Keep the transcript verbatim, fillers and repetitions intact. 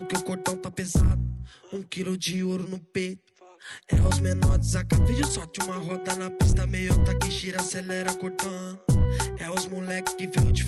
que o cordão tá pesado. Um quilo de ouro no peito. É os menores, acabei de sorte uma roda na pista, meio tá que gira, acelera cortando. É os moleque que veio de